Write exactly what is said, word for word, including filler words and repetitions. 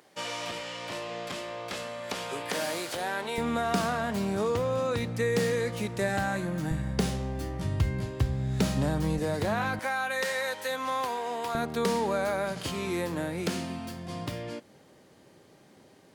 深い谷間に置いてきた夢、涙が枯れてもあとは消えない。